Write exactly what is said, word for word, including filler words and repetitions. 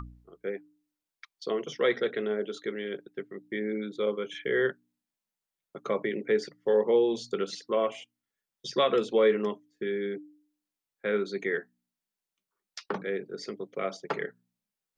Okay, so I'm just right clicking now, just giving you different views of it here. I copied and pasted four holes to the slot. The slot is wide enough to house a gear. Okay, a simple plastic gear.